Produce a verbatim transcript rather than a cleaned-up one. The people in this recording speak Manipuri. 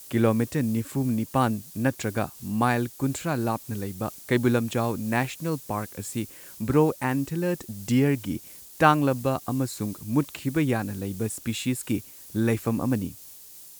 ꯀꯤꯂꯣꯃꯤꯇꯔ ꯅꯤꯐꯨ ꯅꯤꯄꯥꯟ ꯅꯠꯇ꯭ꯔꯒ ꯃꯥꯏꯜ ꯀꯨꯟꯊ꯭ꯔꯥ ꯂꯥꯞꯅ ꯂꯩꯕ ꯀꯩꯕꯨꯜ ꯂꯝꯖꯥꯎ ꯅꯦꯁꯅꯦꯜ ꯄꯥꯔꯛ ꯑꯁꯤ ꯕ꯭ꯔꯣ ꯑꯦꯟꯇꯦꯂꯔꯗ ꯗꯤꯌꯔꯒꯤ ꯇꯥꯡꯂꯕ ꯑꯃꯁꯨꯡ ꯃꯨꯠꯈꯤꯕ ꯌꯥꯅ ꯂꯩꯕ ꯁ꯭ꯄꯦꯁꯤꯁꯀꯤ ꯂꯩꯐꯝ ꯑꯃꯅꯤ꯫